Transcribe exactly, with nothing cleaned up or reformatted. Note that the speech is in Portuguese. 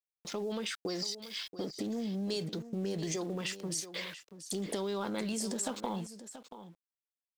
algumas coisas. Eu tenho medo, medo de algumas coisas. Então eu analiso dessa forma.